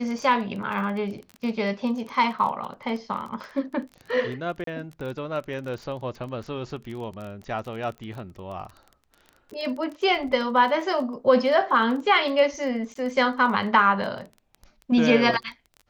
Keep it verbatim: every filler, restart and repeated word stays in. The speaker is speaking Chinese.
就是下雨嘛，然后就就觉得天气太好了，太爽了。你那边德州那边的生活成本是不是比我们加州要低很多啊？也不见得吧，但是我我觉得房价应该是是相差蛮大的，你觉得呢？